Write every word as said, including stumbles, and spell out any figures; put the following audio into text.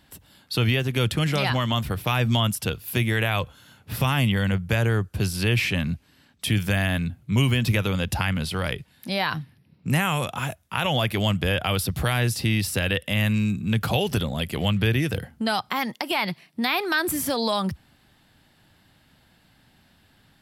So if you had to go two hundred dollars yeah. more a month for five months to figure it out, fine, you're in a better position to then move in together when the time is right. Yeah. Now, I, I don't like it one bit. I was surprised he said it, and Nicole didn't like it one bit either. No, and again, nine months is a long